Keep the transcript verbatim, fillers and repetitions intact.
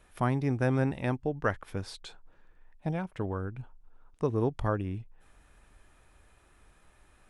finding them an ample breakfast, and afterward the little party